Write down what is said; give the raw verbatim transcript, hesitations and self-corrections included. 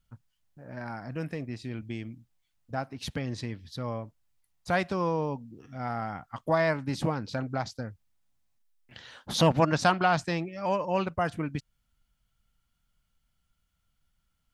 uh, I don't think this will be that expensive. So try to uh, acquire this one, Sunblaster. So for the sandblasting, all, all the parts will be